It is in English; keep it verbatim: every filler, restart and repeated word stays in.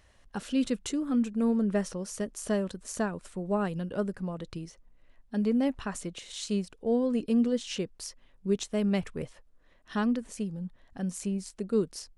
A fleet of two hundred Norman vessels set sail to the south for wine and other commodities, and in their passage seized all the English ships which they met with, hanged the seamen, and seized the goods.